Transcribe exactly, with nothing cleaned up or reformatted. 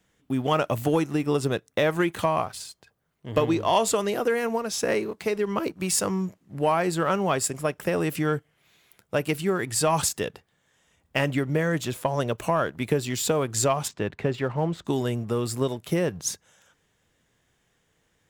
We want to avoid legalism at every cost. Mm-hmm. But we also, on the other hand, want to say, okay, there might be some wise or unwise things. Like, Thalia, if you're, like if you're exhausted and your marriage is falling apart because you're so exhausted because you're homeschooling those little kids,